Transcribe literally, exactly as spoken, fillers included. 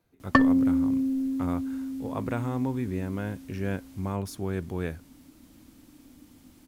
ako Abraham. A o Abrahámovi vieme, že mal svoje boje.